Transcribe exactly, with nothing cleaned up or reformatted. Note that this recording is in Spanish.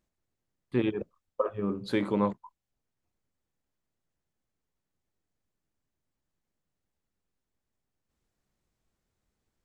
Sí, español, sí, conozco.